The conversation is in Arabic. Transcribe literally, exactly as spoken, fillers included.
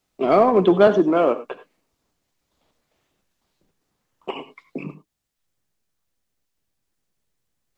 اه، ما توجعش دماغك.